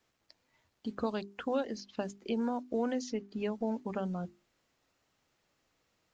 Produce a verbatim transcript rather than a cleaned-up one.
Die Korrektur ist fast immer ohne Sedierung oder Narkose.